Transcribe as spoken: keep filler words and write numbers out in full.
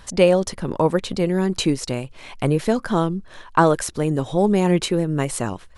Dale to come over to dinner on Tuesday, and if he'll come, I'll explain the whole matter to him myself.